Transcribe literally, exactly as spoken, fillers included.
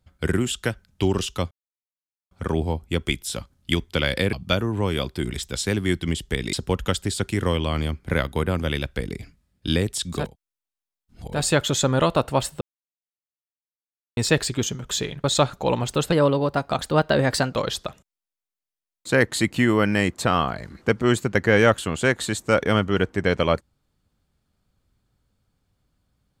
Ryskä, turska, ruho ja pizza juttelee eri Battle Royale-tyylistä selviytymispelissä. Podcastissa kiroillaan ja reagoidaan välillä peliin. Let's go! Tässä jaksossa me rotat vastata seksikysymyksiin. kolmastoista joulukuuta kaksituhattayhdeksäntoista. Seksi Q and A time. Te pyysitte tekemään jakson seksistä ja me pyydettiin teitä laittaa.